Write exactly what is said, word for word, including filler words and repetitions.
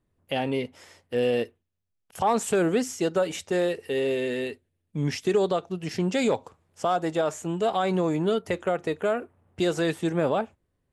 Yani e, fan service ya da işte e, müşteri odaklı düşünce yok. Sadece aslında aynı oyunu tekrar tekrar piyasaya sürme var.